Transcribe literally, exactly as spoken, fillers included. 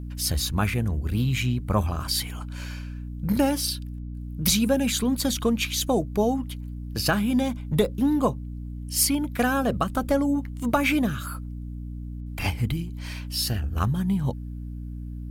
se smaženou rýží prohlásil: Dnes, dříve než slunce skončí svou pouť, zahyne de Ingo, syn krále batatelů v bažinách. Tehdy se Lamanyho